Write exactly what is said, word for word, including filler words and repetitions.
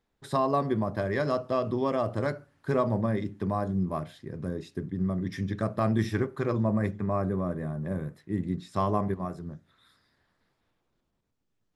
sağlam bir materyal. Hatta duvara atarak kıramama ihtimalin var. Ya da işte bilmem üçüncü kattan düşürüp kırılmama ihtimali var yani. Evet, ilginç, sağlam bir malzeme.